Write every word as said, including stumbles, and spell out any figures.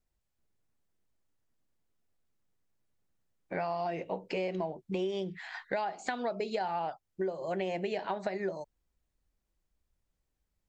Rồi, ok, màu đen. Rồi, xong rồi bây giờ lựa nè, bây giờ ông phải lựa